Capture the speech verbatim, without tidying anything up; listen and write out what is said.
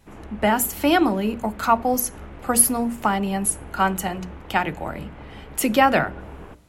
Best Family or Couples Personal Finance Content category. Together,